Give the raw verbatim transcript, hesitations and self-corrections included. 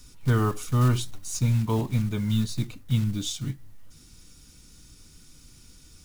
her first single in the music industry.